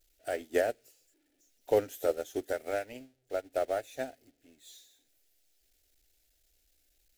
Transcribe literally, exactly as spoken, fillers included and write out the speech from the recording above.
aïllat, consta de soterrani, planta baixa i pis.